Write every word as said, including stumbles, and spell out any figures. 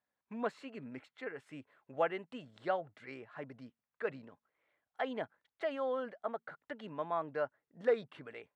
ꯃꯁꯤꯒꯤ ꯃꯤꯛꯁꯆꯔ ꯑꯁꯤ ꯋꯥꯔꯦꯟꯇꯤ ꯌꯥꯎꯗ꯭ꯔꯦ ꯍꯥꯏꯕꯗꯤ ꯀꯔꯤꯅꯣ? ꯑꯩꯅ ꯆꯌꯣꯜ ꯑꯃꯈꯛꯇꯒꯤ ꯃꯃꯥꯡꯗ ꯂꯩꯈꯤꯕꯅꯦ!